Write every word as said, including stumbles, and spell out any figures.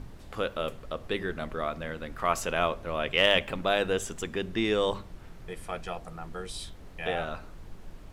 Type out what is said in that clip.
put a, a bigger number on there, then cross it out. They're like, yeah, come buy this. It's a good deal. They fudge all the numbers. Yeah. yeah.